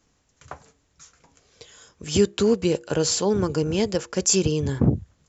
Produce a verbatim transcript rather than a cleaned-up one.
в ютубе расул магомедов катерина